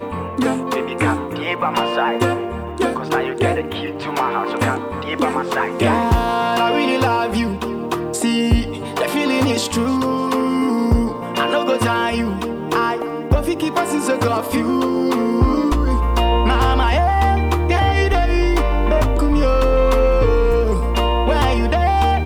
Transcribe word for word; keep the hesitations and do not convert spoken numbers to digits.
Baby, come deep by my side, cause now you get the key to my house, so come deep by my side. Yeah, I really love you. See, the feeling is true. I no go tell you, I go fi keep us in so confused. Mama, yeah, yeah, yeah, make come yo. Where you there?